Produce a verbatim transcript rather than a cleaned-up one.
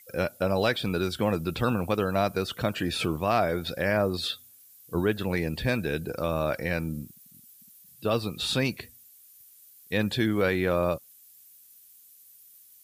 a, an election that is going to determine whether or not this country survives as originally intended uh, and doesn't sink into a uh,